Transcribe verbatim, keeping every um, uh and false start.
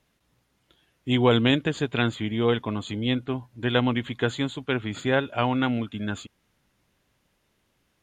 Igualmente se transfirió el conocimiento de la modificación superficial a una multinacional.